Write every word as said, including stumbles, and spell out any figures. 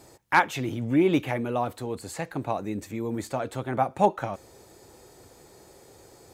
Actually, he really came alive towards the second part of the interview when we started talking about podcasts.